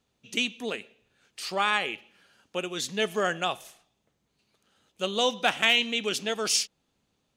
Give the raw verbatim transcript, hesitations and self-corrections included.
deeply, tried, but it was never enough. The love behind me was never strong.